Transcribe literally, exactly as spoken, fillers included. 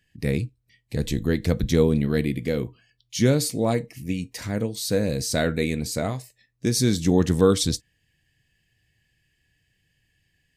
day. Got you a great cup of joe and you're ready to go. Just like the title says, Saturday in the South, this is Georgia Versus.